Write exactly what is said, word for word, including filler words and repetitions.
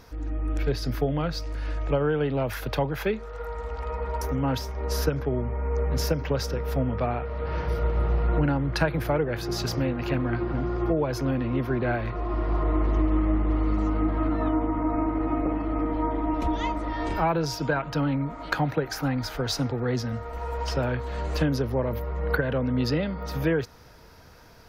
first and foremost, but I really love photography. It's the most simple and simplistic form of art. When I'm taking photographs, it's just me and the camera. I'm always learning every day. Art is about doing complex things for a simple reason. So in terms of what I've created on the museum, it's very